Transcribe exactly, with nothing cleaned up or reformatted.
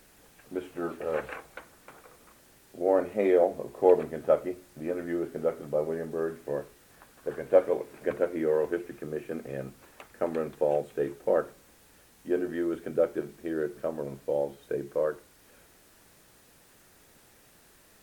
Mister Uh, Warren Hale of Corbin, Kentucky. The interview was conducted by William Burge for the Kentucky, Kentucky Oral History Commission and Cumberland Falls State Park. The interview was conducted here at Cumberland Falls State Park